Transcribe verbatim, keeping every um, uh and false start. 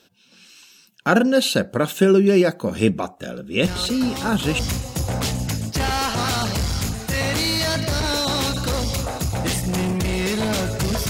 Arne se profiluje jako hybatel věcí a řeší.